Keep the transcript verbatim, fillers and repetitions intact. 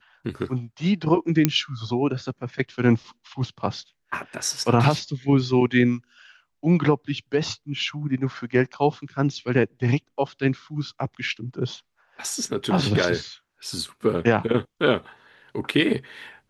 Und die drücken den Schuh so, dass er perfekt für den Fuß passt. Ah, das ist Oder hast du wohl so den unglaublich besten Schuh, den du für Geld kaufen kannst, weil der direkt auf deinen Fuß abgestimmt ist. Das ist natürlich also das geil. Ist, das ist super. Ja. Ja, ja. Okay.